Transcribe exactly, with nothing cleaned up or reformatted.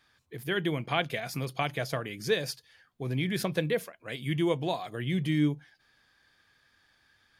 if they're doing podcasts and those podcasts already exist, well, then you do something different, right? You do a blog, or you do